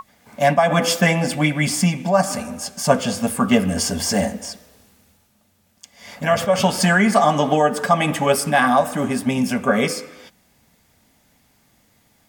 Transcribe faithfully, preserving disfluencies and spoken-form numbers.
and by which things we receive blessings, such as the forgiveness of sins. In our special series on the Lord's coming to us now through his means of grace,